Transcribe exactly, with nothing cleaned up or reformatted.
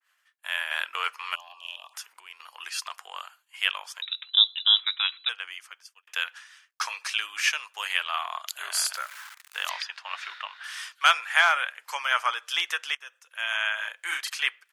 Eh, då uppmanar jag att gå in och lyssna på hela avsnittet. Där vi faktiskt får lite conclusion på hela Just det. Eh, det avsnitt tvåhundrafjorton. Men här kommer i alla fall ett litet, litet eh, utklipp